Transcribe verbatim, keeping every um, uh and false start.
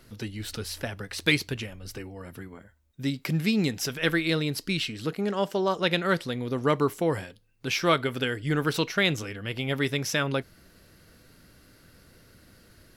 of the useless fabric space pajamas they wore everywhere. The convenience of every alien species looking an awful lot like an Earthling with a rubber forehead. The shrug of their universal translator making everything sound like...